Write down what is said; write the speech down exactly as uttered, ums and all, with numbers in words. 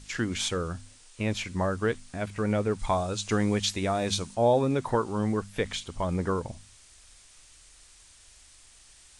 "True, sir," answered Margaret, after another pause, during which the eyes of all in the courtroom were fixed upon the girl.